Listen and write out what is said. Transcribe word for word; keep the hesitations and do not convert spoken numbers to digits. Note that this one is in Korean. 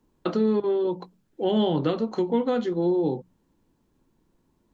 나도, 어, 나도 그걸 가지고